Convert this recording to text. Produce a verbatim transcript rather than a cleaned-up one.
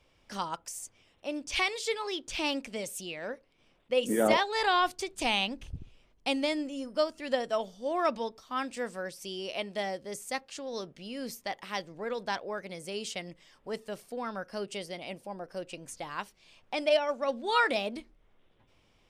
Cox intentionally tank this year. They yeah. sell it off to tank, and then you go through the, the horrible controversy and the, the sexual abuse that has riddled that organization with the former coaches and, and former coaching staff, and they are rewarded